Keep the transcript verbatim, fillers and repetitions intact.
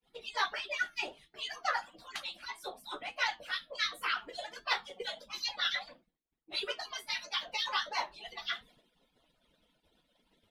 พี่รับไม่ได้พี่ต้องการลงทุนในขั้นสูงสุดด้วยการพักงานสามเดือนแล้วก็ตัดเงินเดือนแค่นั้นพี่ไม่ต้องมาแซงกระดาษก้าวร้าวแบบนี้เลยนะ